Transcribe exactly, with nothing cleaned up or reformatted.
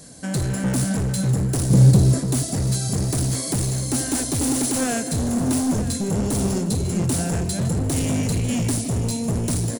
Aku tak